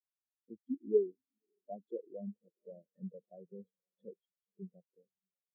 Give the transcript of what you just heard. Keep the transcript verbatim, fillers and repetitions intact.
Bukit Way, Budget one Hotel and The Bible Church Singapore.